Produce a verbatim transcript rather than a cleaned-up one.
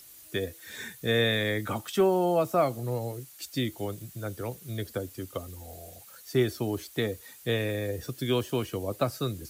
て、えー、学長はさ、この、きっちりこう、なんていうのネクタイっていうか、あの、清掃して、えー、卒業証書を渡すんです。